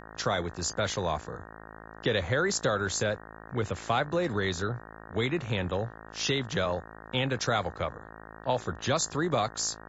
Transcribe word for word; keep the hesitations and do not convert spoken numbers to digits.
try with this special offer. Get a Harry starter set with a five-blade razor, weighted handle, shave gel, and a travel cover. All for just three bucks,